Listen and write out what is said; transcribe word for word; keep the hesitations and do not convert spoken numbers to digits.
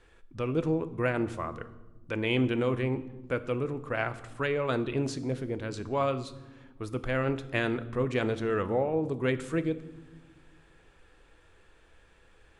The little grandfather, the name denoting that the little craft, frail and insignificant as it was, was the parent and progenitor of all the great frigate